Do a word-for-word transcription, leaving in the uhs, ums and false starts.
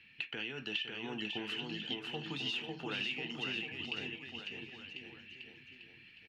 Période d'achèvement du conflit et proposition pour la légalité républicaine.